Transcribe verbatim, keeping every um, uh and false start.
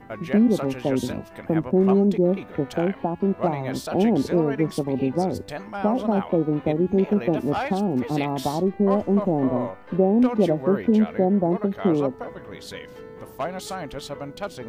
A jet such as yourself can have a plum-tick-eager time, running at such exhilarating speeds as ten miles an hour. It merely defies physics. Oh, oh, oh. Don't you worry, Johnny. Motor cars are perfectly safe. The finest scientists have been testing